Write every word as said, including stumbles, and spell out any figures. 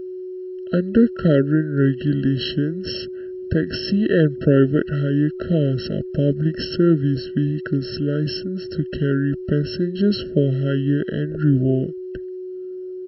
Under current regulations, taxi and private hire cars are public service vehicles licensed to carry passengers for hire and reward.